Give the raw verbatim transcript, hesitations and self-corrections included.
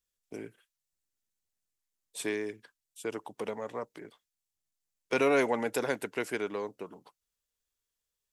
Sí, sí, se recupera más rápido. Pero no, igualmente la gente prefiere el odontólogo.